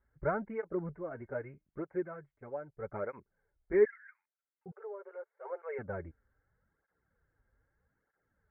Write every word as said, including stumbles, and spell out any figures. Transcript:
ప్రాంతీయ ప్రభుత్వ అధికారి పృథ్వీరాజ్ చవాన్ ప్రకారం పేలుళ్లు ఉగ్రవాదుల సమన్వయ దాడి.